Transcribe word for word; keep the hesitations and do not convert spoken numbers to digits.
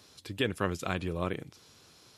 to get in front of his ideal audience.